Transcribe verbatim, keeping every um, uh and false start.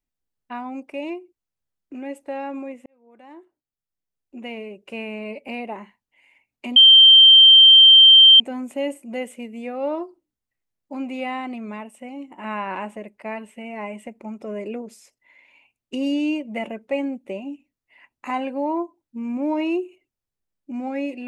aunque no estaba muy segura de qué era. Entonces decidió un día animarse a acercarse a ese punto de luz y de repente algo muy, muy